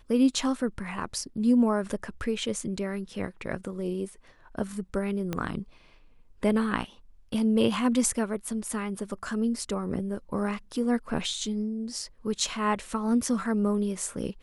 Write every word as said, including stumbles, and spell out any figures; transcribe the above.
Lady Chelford, perhaps, knew more of the capricious and daring character of the ladies of the Brandon line than I, and may have discovered some signs of a coming storm in the oracular questions which had fallen so harmoniously